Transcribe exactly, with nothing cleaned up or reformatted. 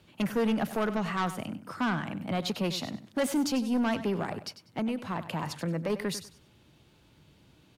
including affordable housing, crime, and education. Listen to You Might Be Right, a new podcast from the Baker